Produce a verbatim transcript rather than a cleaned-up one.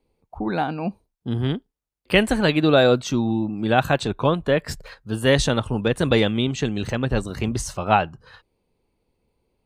כולנו. כן צריך להגיד אולי עוד שהוא מילה אחת של קונטקסט, וזה שאנחנו בעצם בימים של מלחמת האזרחים בספרד.